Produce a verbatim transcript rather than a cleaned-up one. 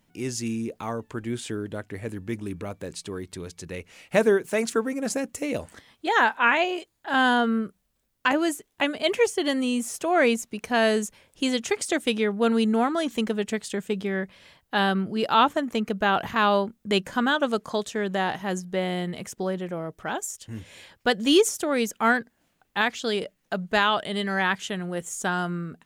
Izzy, our producer, Doctor Heather Bigley, brought that story to us today. Heather, thanks for bringing us that tale. Yeah, I um, I was I'm interested in these stories because he's a trickster figure. When we normally think of a trickster figure, um, we often think about how they come out of a culture that has been exploited or oppressed. Hmm. But these stories aren't actually about an interaction with some